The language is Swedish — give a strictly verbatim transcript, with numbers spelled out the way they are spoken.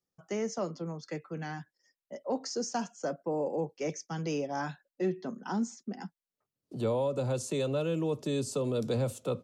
Det är sånt som de ska kunna också satsa på och expandera utomlands med. Ja, det här senare låter ju som behäftat